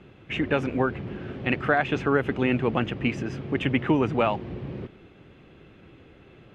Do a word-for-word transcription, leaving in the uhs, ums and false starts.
chute doesn't work, and it crashes horrifically into a bunch of pieces, which would be cool as well.